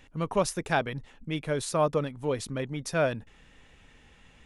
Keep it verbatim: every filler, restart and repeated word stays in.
From across the cabin, Miko's sardonic voice made me turn.